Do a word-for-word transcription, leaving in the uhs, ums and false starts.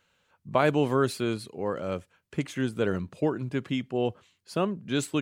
Bible verses or of pictures that are important to people. Some just look